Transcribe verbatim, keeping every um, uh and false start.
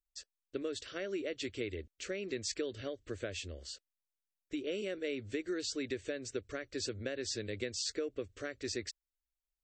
the most highly educated, trained and skilled health professionals. The A M A vigorously defends the practice of medicine against scope of practice